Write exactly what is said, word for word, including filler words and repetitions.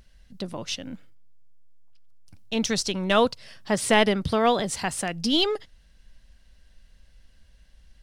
devotion. Interesting note, hesed in plural is hesadim.